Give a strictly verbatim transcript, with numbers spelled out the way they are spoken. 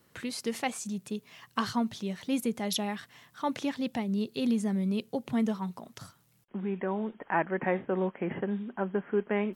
plus de facilité à remplir les étagères, remplir les paniers et les amener au point de rencontre. We don't advertise the location of the food bank.